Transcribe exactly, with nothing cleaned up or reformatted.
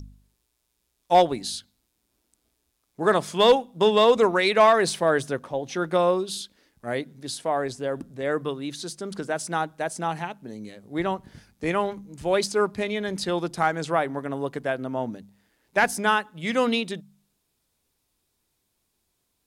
Always. We're going to float below the radar as far as their culture goes, right? As far as their, their belief systems, because that's not that's not happening yet. We don't they don't voice their opinion until the time is right, and we're going to look at that in a moment. That's not, you don't need to